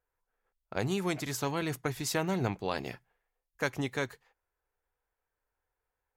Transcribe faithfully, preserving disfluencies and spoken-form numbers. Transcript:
Они его интересовали в профессиональном плане. Как-никак,